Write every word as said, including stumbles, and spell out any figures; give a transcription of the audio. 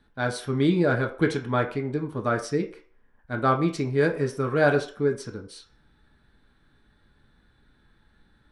As for me, I have quitted my kingdom for thy sake, and our meeting here is the rarest coincidence.